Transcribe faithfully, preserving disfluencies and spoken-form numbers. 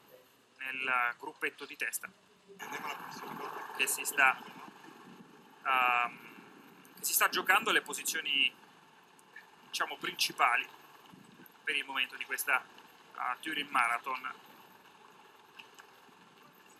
nel gruppetto di testa che si sta, uh, che si sta giocando le posizioni, diciamo, principali per il momento di questa uh, Turin Marathon.